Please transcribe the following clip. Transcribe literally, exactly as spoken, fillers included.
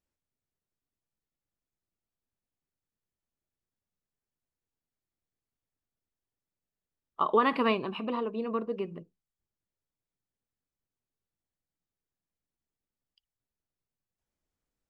اه، وانا كمان انا بحب الهالوبينو برضو جدا.